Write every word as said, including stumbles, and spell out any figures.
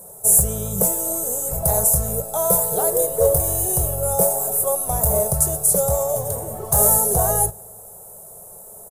See you as you are, like in the mirror, from my head to toe. I'm like